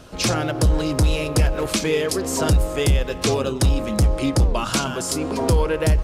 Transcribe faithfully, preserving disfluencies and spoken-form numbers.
Trying to believe we ain't got no fear, it's unfair. The thought of leaving your people behind, but see, we thought of that